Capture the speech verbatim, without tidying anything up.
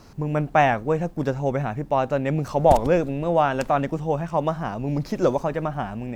มึงมันแปลกเว้ยถ้ากูจะโทรไปหาพี่ปอยตอนนี้มึงเขาบอกเลิกมึงเมื่อวานแล้วตอนนี้กูโทรให้เขามาหามึงมึงคิดเหรอว่าเขาจะมาหามึงเนี่ย